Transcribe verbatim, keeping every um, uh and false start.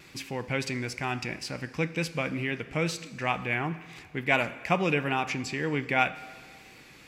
for posting this content. So if I click this button here, the post drop down, we've got a couple of different options here. We've got